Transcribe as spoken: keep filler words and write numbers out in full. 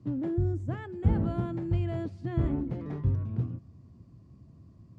Lose, I never need a shine.